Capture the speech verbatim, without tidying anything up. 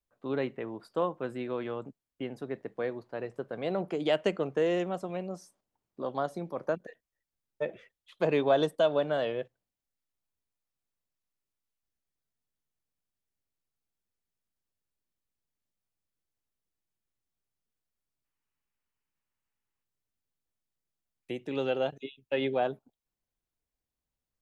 y te gustó, pues digo, yo pienso que te puede gustar esta también, aunque ya te conté más o menos lo más importante, pero igual está buena de ver. Títulos, ¿verdad? Sí, estoy igual.